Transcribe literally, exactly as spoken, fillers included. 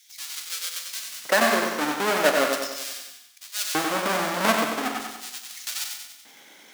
Cambia el sentido en la